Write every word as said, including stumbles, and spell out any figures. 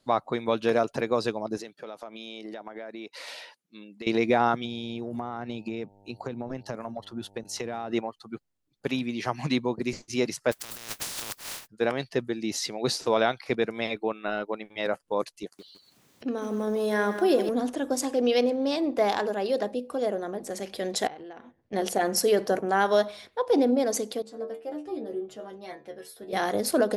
va a coinvolgere altre cose come ad esempio la famiglia, magari mh, dei legami umani che in quel momento erano molto più spensierati, molto più privi, diciamo, di ipocrisia rispetto a... veramente bellissimo. Questo vale anche per me con, con i miei rapporti. Mamma mia, poi un'altra cosa che mi viene in mente, allora io da piccola ero una mezza secchioncella, nel senso io tornavo, ma poi nemmeno secchioncella perché in realtà io non rincevo a niente per studiare, solo che